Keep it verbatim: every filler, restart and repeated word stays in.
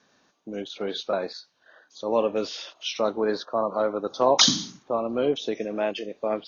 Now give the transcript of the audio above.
moves through space. So a lot of us struggle with this kind of over the top kind of move. So you can imagine if I'm